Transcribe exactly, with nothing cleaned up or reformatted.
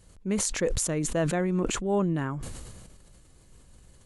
Miss Tripp says they're very much worn now.